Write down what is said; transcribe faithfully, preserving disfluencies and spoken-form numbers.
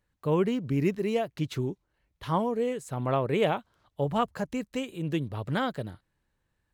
ᱠᱟᱹᱣᱰᱤ ᱵᱤᱨᱤᱫ ᱨᱮᱭᱟᱜ ᱠᱤᱪᱷᱩ ᱴᱷᱟᱶ ᱨᱮ ᱥᱟᱢᱲᱟᱣ ᱨᱮᱭᱟᱜ ᱚᱵᱷᱟᱵ ᱠᱷᱟᱹᱛᱤᱨ ᱛᱮ ᱤᱧ ᱫᱩᱧ ᱵᱷᱟᱵᱽᱱᱟ ᱟᱠᱟᱱᱟ ᱾